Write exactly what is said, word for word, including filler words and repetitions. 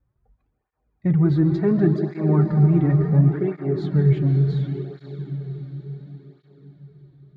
It was intended to be more comedic than previous versions.